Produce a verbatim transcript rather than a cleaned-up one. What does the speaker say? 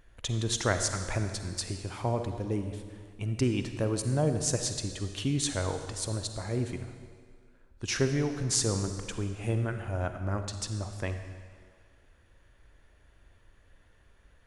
But in distress and penitence he could hardly believe. Indeed, there was no necessity to accuse her of dishonest behaviour. The trivial concealment between him and her amounted to nothing.